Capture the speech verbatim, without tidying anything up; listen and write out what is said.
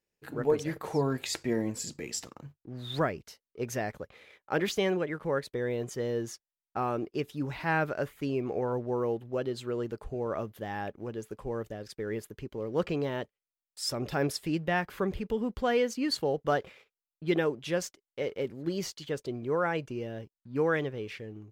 represents. What your core experience is based on. Right, exactly. Understand what your core experience is. Um, if you have a theme or a world, what is really the core of that? What is the core of that experience that people are looking at? Sometimes feedback from people who play is useful, but, you know, just at least just in your idea, your innovation,